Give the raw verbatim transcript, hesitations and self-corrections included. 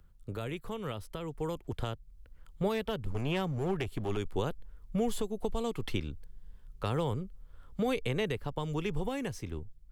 গাড়ীখন ৰাস্তাৰ ওপৰত উঠাত মই এটা ধুনীয়া মূৰ দেখিবলৈ পোৱাত মোৰ চকু কঁপালত উঠিল কাৰণ মই এনে দেখা পাম বুলি ভবাই নাছিলোঁ।